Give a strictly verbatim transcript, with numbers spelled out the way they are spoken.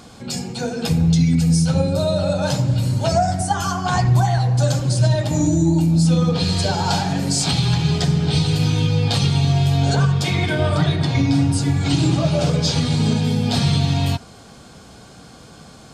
Deep inside, words are like weapons, they move sometimes. I need a repeat to hurt you.